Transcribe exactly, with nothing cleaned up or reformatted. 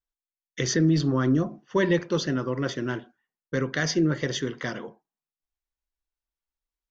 Ese mismo año fue electo senador nacional, pero casi no ejerció el cargo.